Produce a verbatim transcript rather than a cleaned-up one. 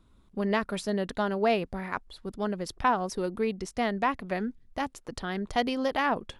When Nackerson had gone away, perhaps, with one of his pals who agreed to stand back of him, that's the time Teddy lit out.